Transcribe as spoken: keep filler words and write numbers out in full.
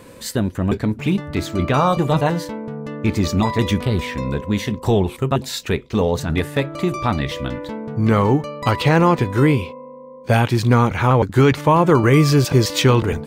stem from a complete disregard of others. It is not education that we should call for, but strict laws and effective punishment. No, I cannot agree. That is not how a good father raises his children.